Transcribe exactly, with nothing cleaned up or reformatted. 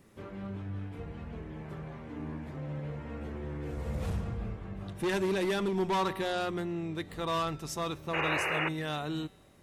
في هذه الأيام المباركة من ذكرى انتصار الثورة الإسلامية